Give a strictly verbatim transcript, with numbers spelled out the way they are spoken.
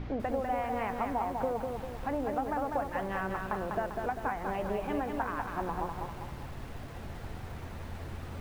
หนูจะดูแลไงคะหมอคือพอดีหนูต้องไปประกวดนางงามอะค่ะหนูจะรักษายังไงดีให้มันสะอาดค่ะหมอ